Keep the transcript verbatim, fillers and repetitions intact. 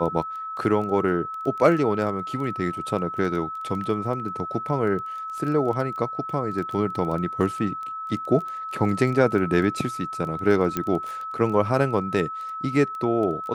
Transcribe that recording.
막 그런 거를 어 빨리 오네 하면 기분이 되게 좋잖아요. 그래도 점점 사람들이 더 쿠팡을 쓰려고 하니까 쿠팡은 이제 돈을 더 많이 벌 수 있고 경쟁자들을 내배칠 수 있잖아. 그래가지고 그런 걸 하는 건데 이게 또